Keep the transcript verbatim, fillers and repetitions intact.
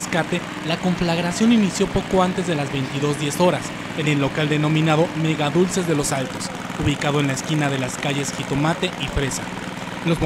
rescate, la conflagración inició poco antes de las veintidós diez horas, en el local denominado Mega Dulces de los Altos, ubicado en la esquina de las calles Jitomate y Fresa.